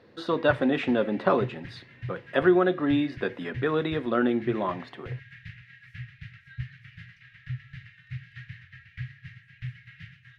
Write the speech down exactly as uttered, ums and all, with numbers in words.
universal definition of intelligence, but everyone agrees that the ability of learning belongs to it.